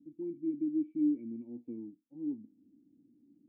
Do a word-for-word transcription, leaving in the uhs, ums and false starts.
is going to be a big issue, and then also all of